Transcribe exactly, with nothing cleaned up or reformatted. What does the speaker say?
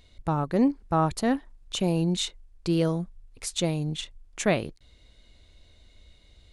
bargain, barter, change, deal, exchange, trade.